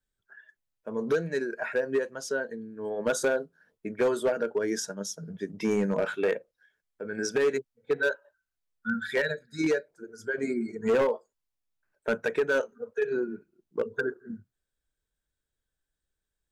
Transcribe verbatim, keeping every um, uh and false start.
فمن ضمن الأحلام ديت مثلا إنه مثلا يتجوز واحدة كويسة مثلا في الدين وأخلاق. فبالنسبة لي كده الخيانة ديت بالنسبة لي انهيار. فأنت كده ضربت ال- ضربت ال-